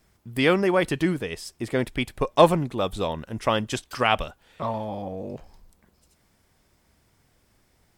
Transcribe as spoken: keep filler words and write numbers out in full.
the only way to do this is going to be to put oven gloves on and try and just grab her. Oh.